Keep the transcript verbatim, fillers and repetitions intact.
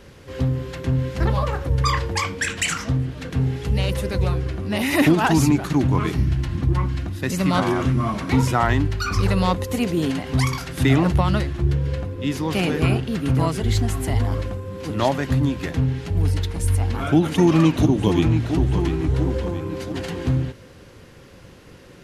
Neću da gledam. Ne, kulturni krugovi. Festival, dizajn. Idemo opet tribine. Film. Da ponovim. Izložbe. T V i video. Pozorišna scena. Nove knjige. Muzička scena. Kulturni krugovi.